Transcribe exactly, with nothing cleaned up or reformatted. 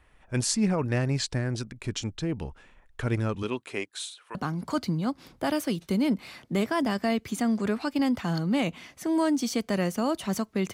and see how Nanny stands at the kitchen table, cutting out little cakes. For... 많거든요. 따라서 이때는 내가 나갈 비상구를 확인한 다음에 승무원 지시에 따라서 좌석 벨트